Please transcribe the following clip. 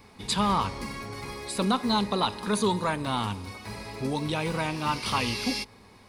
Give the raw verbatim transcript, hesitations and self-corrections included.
ชาติสำนักงานปลัดกระทรวงแรงงานห่วงใยแรงงานไทยทุก